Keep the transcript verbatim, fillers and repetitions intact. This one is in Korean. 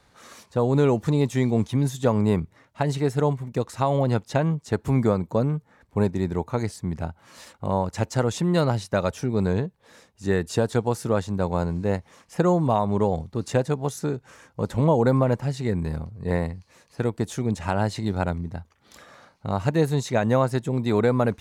자, 오늘 오프닝의 주인공 김수정님, 한식의 새로운 품격 사홍원 협찬 제품 교환권 보내드리도록 하겠습니다. 어, 자차로 십 년 하시다가 출근을 이제 지하철 버스로 하신다고 하는데 새로운 마음으로 또 지하철 버스 어, 정말 오랜만에 타시겠네요. 예, 새롭게 출근 잘 하시기 바랍니다. 아, 하대순 씨가 안녕하세요 쫑디, 오랜만에